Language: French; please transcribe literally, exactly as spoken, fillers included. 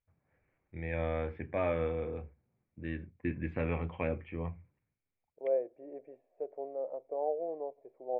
Mais euh, c'est pas euh, des, des, des saveurs incroyables, tu vois. Ouais, et puis, et puis ça tourne un, un peu en rond, non? C'est souvent